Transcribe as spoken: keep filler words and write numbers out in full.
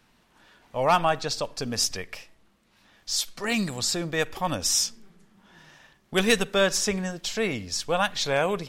Or am I just optimistic? Spring will soon be upon us. We'll hear the birds singing in the trees. Well, actually, I already